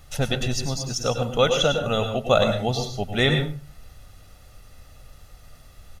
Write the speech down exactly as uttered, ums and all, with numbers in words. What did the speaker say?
Analphabetismus ist auch in Deutschland und Europa ein großes Problem.